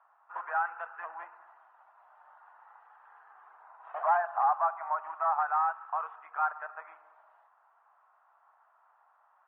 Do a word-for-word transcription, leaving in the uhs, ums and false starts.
को बयान करते हुए सभाए सहाबा के मौजूदा हालात और उसकी कारकर्दगी,